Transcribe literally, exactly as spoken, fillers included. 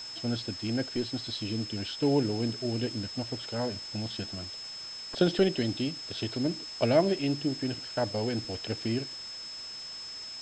Minister Dean McPherson's decision to restore law and order in the Knoflokskraal informal settlement. Since twenty twenty, the settlement along the N two twenty-five Gabouw and Potrefuur